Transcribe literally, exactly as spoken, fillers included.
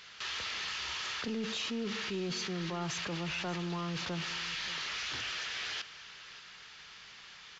включи песню баскова шарманка.